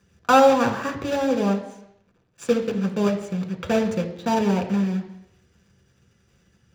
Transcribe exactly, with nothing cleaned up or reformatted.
Oh, how happy I was, sinking her voice into a plaintive, childlike manner.